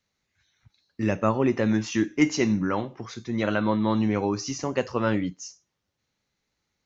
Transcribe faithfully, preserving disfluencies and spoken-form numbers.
La parole est à Monsieur Étienne Blanc, pour soutenir l'amendement numéro six cent quatre-vingt-huit.